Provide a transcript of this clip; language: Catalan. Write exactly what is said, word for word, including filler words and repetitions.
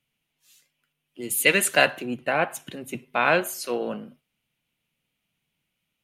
Les seves activitats principals són: